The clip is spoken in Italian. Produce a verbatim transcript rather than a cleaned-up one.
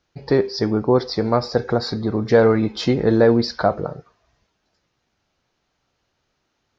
Segue corsi e masterclass di Ruggero Ricci e Lewis Kaplan.